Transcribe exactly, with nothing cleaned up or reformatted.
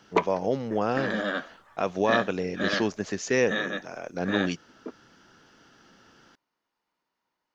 On va au moins avoir les, les choses nécessaires, la, la nourriture